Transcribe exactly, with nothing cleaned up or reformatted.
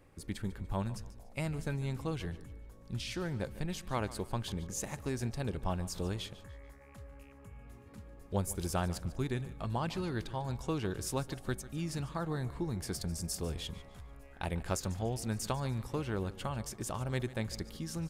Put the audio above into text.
between components and within the enclosure, ensuring that finished products will function exactly as intended upon installation. Once the design is completed, a modular or tall enclosure is selected for its ease in hardware and cooling systems installation. Adding custom holes and installing enclosure electronics is automated thanks to Kiesling